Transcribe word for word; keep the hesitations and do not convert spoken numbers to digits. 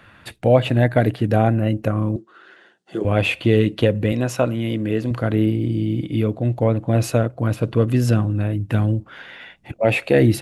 esporte, né, cara, que dá, né? Então, eu acho que é, que é bem nessa linha aí mesmo, cara, e, e eu concordo com essa, com essa tua visão, né? Então, eu acho que é isso.